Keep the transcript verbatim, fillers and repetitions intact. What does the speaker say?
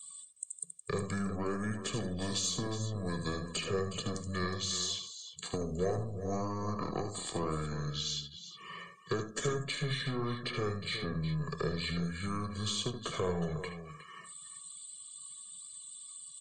and be ready to listen with attentiveness for one word or phrase that catches your attention as you hear this account